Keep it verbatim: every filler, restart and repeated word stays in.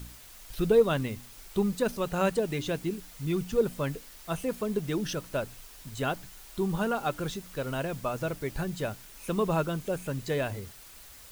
सुदैवाने, तुमच्या स्वतःच्या देशातील म्युच्युअल फंड असे फंड देऊ शकतात, ज्यात तुम्हाला आकर्षित करणाऱ्या बाजारपेठांच्या समभागांचा संचय आहे.